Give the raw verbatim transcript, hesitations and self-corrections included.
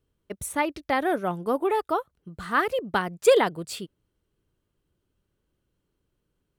ୱେବସାଇଟ୍‌ଟାର ରଙ୍ଗଗୁଡ଼ାକ ଭାରି ବାଜେ ଲାଗୁଛି ।